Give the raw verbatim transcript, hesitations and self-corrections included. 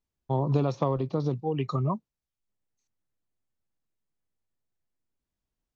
o de las favoritas del público, ¿no?